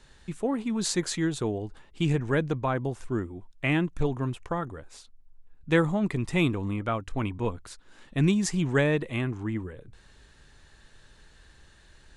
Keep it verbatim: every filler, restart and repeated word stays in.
Before he was six years old, he had read the Bible through and Pilgrim's Progress. Their home contained only about twenty books, and these he read and reread.